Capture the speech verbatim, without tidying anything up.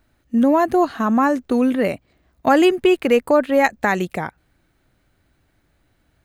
ᱱᱚᱣᱟ ᱫᱚ ᱦᱟᱢᱟᱞ ᱛᱩᱞ ᱨᱮ ᱚᱞᱤᱢᱯᱤᱠ ᱨᱮᱠᱚᱨᱰ ᱨᱮᱭᱟᱜ ᱛᱟᱹᱞᱤᱠᱟ ᱾